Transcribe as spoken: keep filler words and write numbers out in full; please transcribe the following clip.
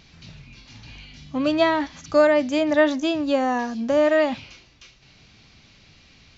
у меня скоро день рождения dr